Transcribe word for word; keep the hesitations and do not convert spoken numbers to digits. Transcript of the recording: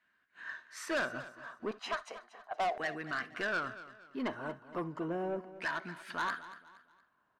So, we chatted about where we might go. You know, a bungalow, garden flat.